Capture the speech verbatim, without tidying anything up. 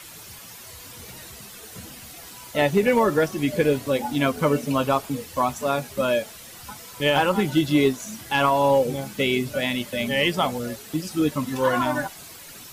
Yeah, if he'd been more aggressive, he could have, like, you know, covered some ledge options with Frost Slash, but yeah. I don't think G G is at all yeah. phased by anything. Yeah, he's not worried. He's just really comfortable right now.